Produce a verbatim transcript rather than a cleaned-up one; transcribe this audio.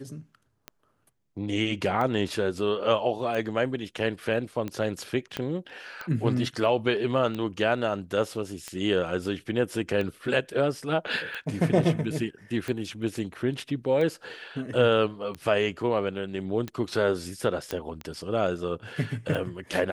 gewesen? Nee, gar nicht. Also äh, auch allgemein bin ich kein Fan von Science Fiction und ich Mhm. glaube immer nur gerne an das, was ich sehe. Also ich bin jetzt kein Flat Earthler, die finde ich ein bisschen, die finde ich ein bisschen cringe, die Boys. Ähm, weil, guck mal, wenn du in den Mond guckst, da siehst du, dass der rund ist, oder? Also ähm, keine